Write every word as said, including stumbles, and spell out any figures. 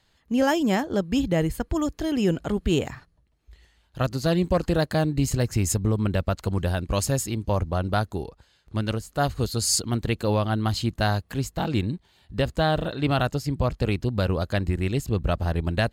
Nilainya lebih dari sepuluh triliun rupiah. Ratusan importir akan diseleksi sebelum mendapat kemudahan proses impor bahan baku. Menurut staf khusus Menteri Keuangan Masyita Kristalin, daftar lima ratus importir itu baru akan dirilis beberapa hari mendatang.